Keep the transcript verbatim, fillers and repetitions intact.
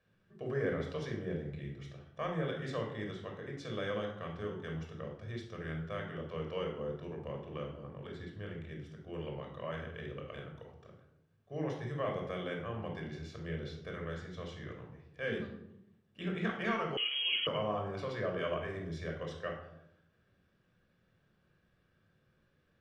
Vieras, tosi mielenkiintoista. Tanjalle iso kiitos, vaikka itsellä ei olekaan työkokemusta kautta historian, niin tämä kyllä toi toivoa ja turvaa tulemaan. Oli siis mielenkiintoista kuunnella, vaikka aihe ei ole ajankohtainen. Kuulosti hyvältä tälleen ammatillisessa mielessä, terveisin sosionomi. Hei, ihan, ihan, ihana kun alan ja sosiaalialan ihmisiä, koska